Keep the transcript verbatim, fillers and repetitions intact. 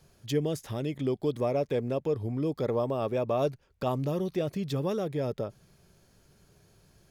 જેમાં સ્થાનિક લોકો દ્વારા તેમના પર હુમલો કરવામાં આવ્યા બાદ કામદારો ત્યાંથી જવા લાગ્યા હતા.